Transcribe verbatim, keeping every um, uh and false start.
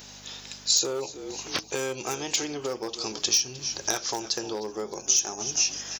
So, um, I'm entering a robot competition, the App Phone ten dollar Robot Challenge.